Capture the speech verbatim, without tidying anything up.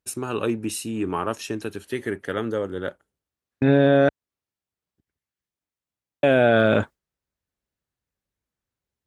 اسمها الاي بي سي، معرفش انت تفتكر الكلام ده ولا لا. آه، آه،